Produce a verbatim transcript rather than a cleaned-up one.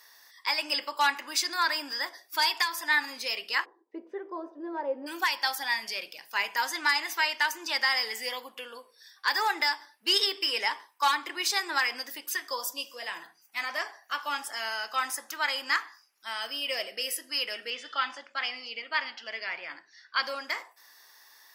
അല്ലെങ്കിൽ ഇപ്പൊ കോൺട്രിബ്യൂഷൻ എന്ന് പറയുന്നത് ഫൈവ് തൗസൻഡ് ആണെന്ന് വിചാരിക്കുക, ഫിക്സഡ് കോസ്റ്റ് എന്ന് പറയുന്നതും ഫൈവ് തൗസൻഡ് ആണെന്ന് വിചാരിക്കുക. Five thousand minus five thousand ചെയ്താലല്ലേ zero കിട്ടുള്ളൂ. അതുകൊണ്ട് ബി ഇ പിയില് കോൺട്രിബ്യൂഷൻ എന്ന് പറയുന്നത് ഫിക്സഡ് കോസ്റ്റിന് ഈക്വൽ ആണ്. ഞാനത് ആ കോൺസെപ്റ്റ് പറയുന്ന വീഡിയോയില് ബേസിക് വീഡിയോയിൽ ബേസിക് കോൺസെപ്റ്റ് പറയുന്ന വീഡിയോയിൽ പറഞ്ഞിട്ടുള്ള ഒരു കാര്യമാണ്. അതുകൊണ്ട്